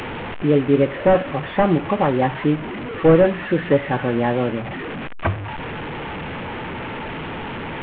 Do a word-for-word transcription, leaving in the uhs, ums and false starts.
y el director Osamu Kobayashi fueron sus desarrolladores.